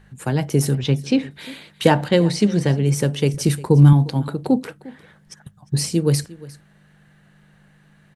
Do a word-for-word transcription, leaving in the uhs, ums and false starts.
Voilà tes objectifs. Puis après aussi, vous avez les objectifs communs en tant que couple. Aussi, où est-ce que